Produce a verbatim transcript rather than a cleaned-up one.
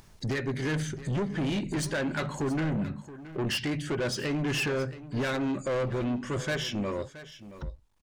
Der Begriff Yuppie ist ein Akronym und steht für das englische Young Urban Professional.